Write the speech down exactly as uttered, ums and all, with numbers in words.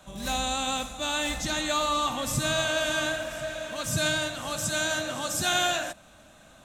لبیک یا حسین حسین حسین حسین